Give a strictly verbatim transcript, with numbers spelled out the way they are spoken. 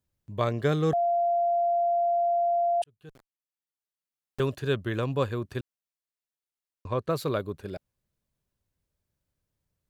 ବାଙ୍ଗାଲୋର ଯେଉଁଥିରେ ବିଳମ୍ବ ହେଉଥିଲା, ହତାଶ ଲାଗୁଥିଲା।